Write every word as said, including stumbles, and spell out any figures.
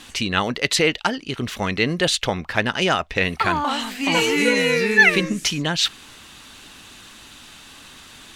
Tina, und erzählt all ihren Freundinnen, dass Tom keine Eier abpellen kann. Oh, wie süß. Finden Tinas